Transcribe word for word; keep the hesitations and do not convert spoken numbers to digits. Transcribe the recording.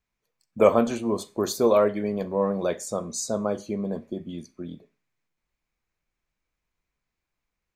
The hunters were still arguing and roaring like some semi-human amphibious breed.